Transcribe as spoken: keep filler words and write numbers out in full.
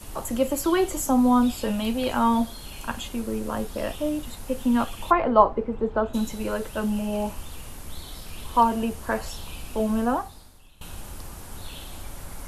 Got to give this away to someone, so maybe I'll actually really like it. Okay, just picking up quite a lot because this does seem to be like a more hardly pressed formula.